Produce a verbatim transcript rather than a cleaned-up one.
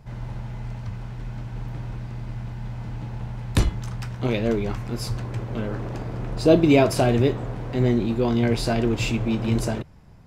Okay, there we go. That's whatever. So that'd be the outside of it, and then you go on the other side, which should be the inside.